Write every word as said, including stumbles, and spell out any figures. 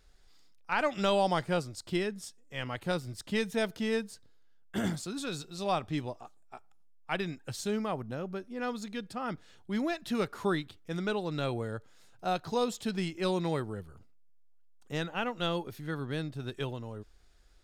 I don't know all my cousin's kids, and my cousin's kids have kids. So this is, this is a lot of people. I, I, I didn't assume I would know, but, you know, it was a good time. We went to a creek in the middle of nowhere, uh, close to the Illinois River. And I don't know if you've ever been to the Illinois River.